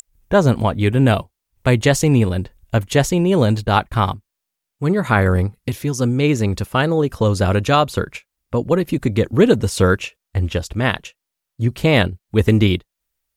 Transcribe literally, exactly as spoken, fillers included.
Doesn't Want You to Know by Jesse Kneeland of jesse kneeland dot com. When you're hiring, it feels amazing to finally close out a job search. But what if you could get rid of the search and just match? You can with Indeed.